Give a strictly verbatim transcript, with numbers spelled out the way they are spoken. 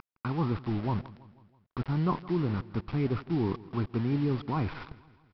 I was a fool once, but I'm not fool enough to play the fool with Benilio's wife.